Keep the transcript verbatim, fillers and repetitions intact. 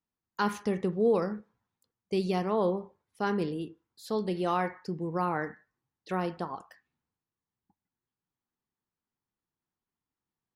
After the war, the Yarrow family sold the yard to Burrard Dry Dock.